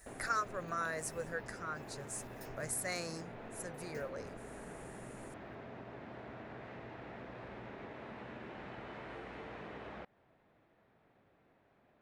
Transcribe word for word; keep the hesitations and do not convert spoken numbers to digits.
compromise with her conscience by saying severely.